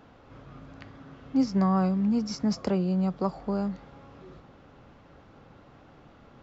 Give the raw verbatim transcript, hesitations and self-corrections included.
не знаю мне здесь настроение плохое